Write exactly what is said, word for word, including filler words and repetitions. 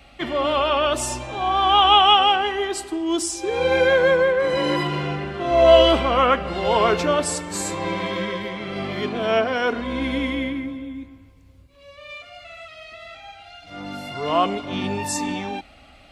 Was eyes to see, all her gorgeous scenery. From Innsbruck